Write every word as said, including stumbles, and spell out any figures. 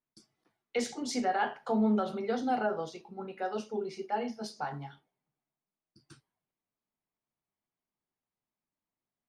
És considerat com un dels millors narradors i comunicadors publicitaris d'Espanya.